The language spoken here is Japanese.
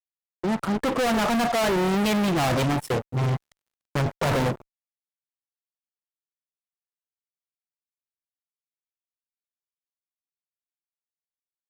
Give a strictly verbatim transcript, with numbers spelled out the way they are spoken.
監督はなかなか人間味がありますよね。やっぱり。